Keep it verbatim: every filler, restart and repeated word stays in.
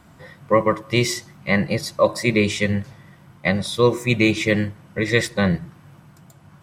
properties and its oxidation and sulfidation resistance.